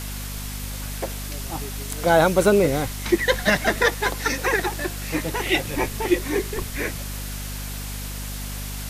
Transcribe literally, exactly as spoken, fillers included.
गाय हम पसंद नहीं है।